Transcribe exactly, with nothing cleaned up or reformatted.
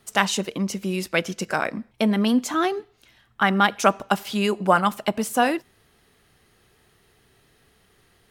stash of interviews ready to go. In the meantime, I might drop a few one-off episodes